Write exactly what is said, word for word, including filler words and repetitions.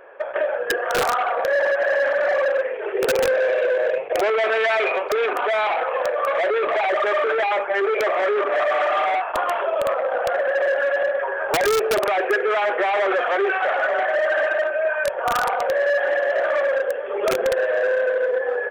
mudanayaal xubiista fariista ajadiyaha qaybiga fariista fariista ajadiyaha gaabada fariista